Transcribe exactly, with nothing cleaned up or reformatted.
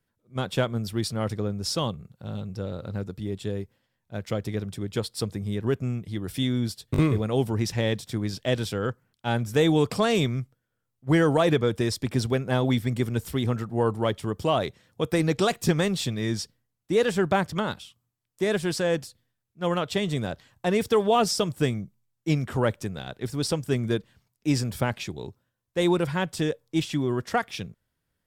Matt Chapman's recent article in The Sun and uh, and how the P H A uh, tried to get him to adjust something he had written. He refused. Mm. They went over his head to his editor, and they will claim we're right about this because when now we've been given a three hundred word right to reply. What they neglect to mention is the editor backed Matt. The editor said, no, we're not changing that. And if there was something incorrect in that, if there was something that isn't factual, they would have had to issue a retraction.